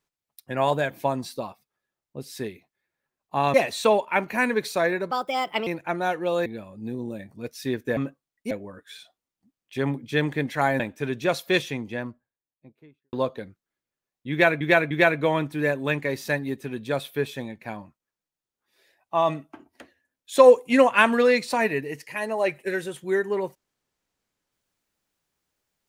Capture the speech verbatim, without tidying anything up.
and all that fun stuff. Let's see. Um, yeah, so I'm kind of excited about that. I mean, I'm not really, you know, new link. Let's see if that, yeah, works. Jim, Jim can try and link to the Just Fishing, Jim, in case you're looking. You got to, you got to, you got to go in through that link I sent you to the Just Fishing account. Um, so, you know, I'm really excited. It's kind of like there's this weird little